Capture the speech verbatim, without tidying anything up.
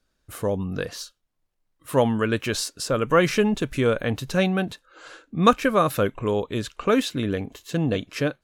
from this. From religious celebration to pure entertainment, much of our folklore is closely linked to nature